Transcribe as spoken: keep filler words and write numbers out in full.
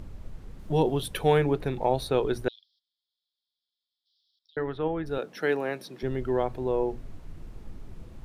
What was toying with him also is that there was always a Trey Lance and Jimmy Garoppolo